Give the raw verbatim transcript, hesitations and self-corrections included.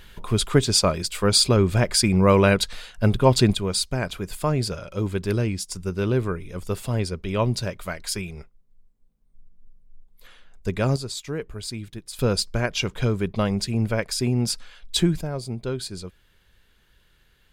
was criticised for a slow vaccine rollout and got into a spat with Pfizer over delays to the delivery of the Pfizer-BioNTech vaccine. The Gaza Strip received its first batch of COVID nineteen vaccines, two thousand doses of